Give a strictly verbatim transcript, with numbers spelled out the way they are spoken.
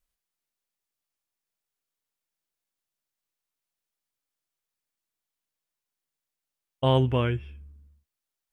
Albay.